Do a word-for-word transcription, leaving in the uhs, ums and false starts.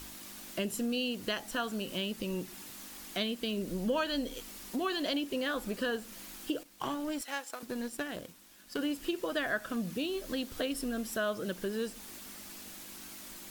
And to me, that tells me anything, anything more than more than anything else, because he always has something to say. So these people that are conveniently placing themselves in a position